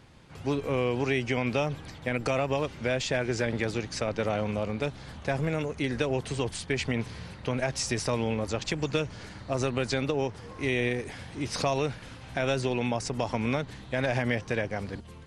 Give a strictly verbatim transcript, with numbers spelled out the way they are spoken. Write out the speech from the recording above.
Bu, bu regionda, yəni Qarabağ və Şərqi Zəngəzur iqtisadi rayonlarında təxminən ildə otuz otuz beş min ton ət istehsal olunacaq ki, bu da Azərbaycanda o e, ixalı əvəz olunması baxımından yəni əhəmiyyətli rəqəmdir.